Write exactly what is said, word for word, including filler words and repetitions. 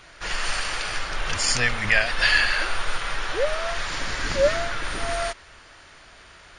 Let's see what we got.